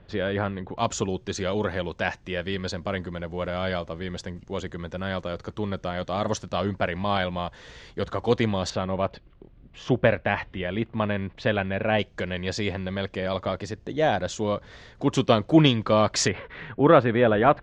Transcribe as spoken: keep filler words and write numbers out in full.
ihan niin kuin absoluuttisia urheilutähtiä viimeisen parinkymmenen vuoden ajalta, viimeisten vuosikymmenten ajalta, jotka tunnetaan, joita arvostetaan ympäri maailmaa, jotka kotimaassaan ovat supertähtiä, Litmanen, Selänne, Räikkönen, ja siihen ne melkein alkaakin sitten jäädä. Sua kutsutaan kuninkaaksi. Urasi vielä jatkuu.